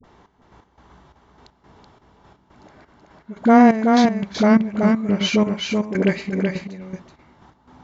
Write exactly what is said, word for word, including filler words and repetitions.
Какая камера хорошо фотографирует?